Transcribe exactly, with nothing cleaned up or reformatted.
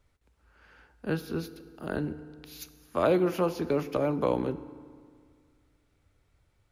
Es ist ein zweigeschossiger Steinbau mit